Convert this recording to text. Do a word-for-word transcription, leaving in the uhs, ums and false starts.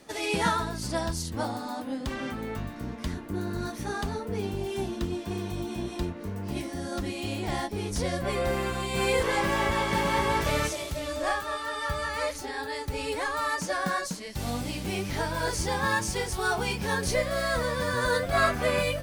The odds are smaller. Come on, follow me. You'll be happy to be there. Dancing through life, down at the odds are stiff only because us is what we come to. Nothing